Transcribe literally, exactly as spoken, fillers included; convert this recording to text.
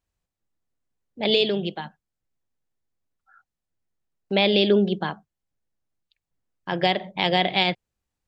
मैं ले लूंगी पाप। मैं ले लूंगी पाप। अगर अगर ऐसा